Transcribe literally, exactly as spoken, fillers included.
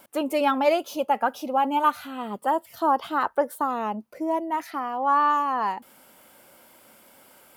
จริง ๆ ยังไม่ได้คิด แต่ก็คิดว่าเนี่ยแหละค่ะ จะขอถาม ปรึกษาเพื่อนนะคะว่า